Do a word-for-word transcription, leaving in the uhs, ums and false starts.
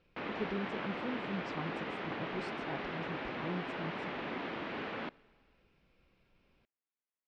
für den sie am fünfundzwanzigsten August zweitausenddreiundzwanzig